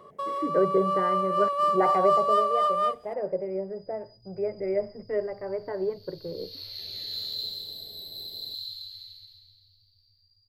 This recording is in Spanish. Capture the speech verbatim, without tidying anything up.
ochenta años, bueno, la cabeza que debía tener, claro, que debías de estar bien, debías de tener la cabeza bien, porque...